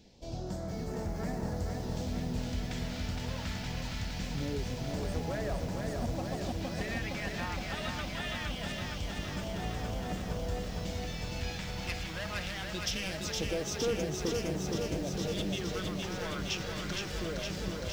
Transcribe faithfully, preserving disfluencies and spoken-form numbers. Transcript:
Amazing. It was a whale. Whale. Whale. Say that again, Tom. If you ever have the chance to go sturgeon fishing in the River Gorge, go for it.